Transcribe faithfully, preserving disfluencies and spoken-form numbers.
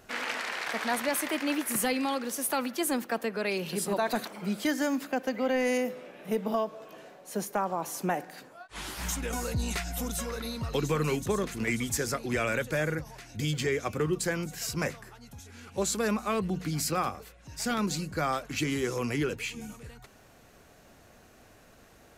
Tak nás by asi teď nejvíc zajímalo, kdo se stal vítězem v kategorii hip-hop. Tak, tak vítězem v kategorii hip-hop se stává Smek. Odbornou porotu nejvíce zaujal rapper, dý džej a producent Smek. O svém albu Peace Love sám říká, že je jeho nejlepší.